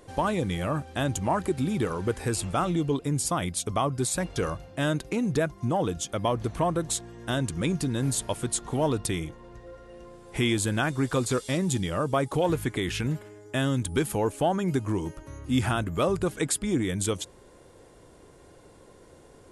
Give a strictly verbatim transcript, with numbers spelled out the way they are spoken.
pioneer and market leader with his valuable insights about the sector and in-depth knowledge about the products and maintenance of its quality. He is an agriculture engineer by qualification, and before forming the group, he had wealth of experience of